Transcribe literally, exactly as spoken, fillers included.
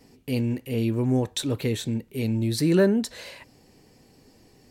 in a remote location in New Zealand.